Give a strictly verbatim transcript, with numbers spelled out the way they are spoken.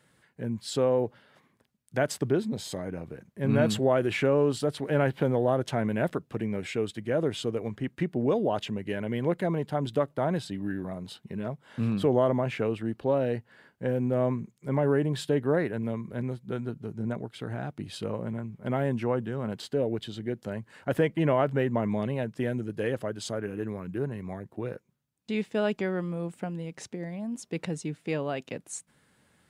And so that's the business side of it. And mm. that's why the shows, that's and I spend a lot of time and effort putting those shows together so that when pe people will watch them again. I mean, look how many times Duck Dynasty reruns, you know? Mm. So a lot of my shows replay, and um, and my ratings stay great, and the and the, the, the, the networks are happy. So and and I enjoy doing it still, which is a good thing. I think, you know, I've made my money. At the end of the day, if I decided I didn't want to do it anymore, I'd quit. Do you feel like you're removed from the experience because you feel like it's